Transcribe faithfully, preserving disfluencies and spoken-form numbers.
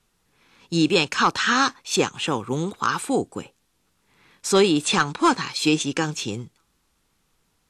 以便靠它享受荣华富贵，所以强迫他学习钢琴。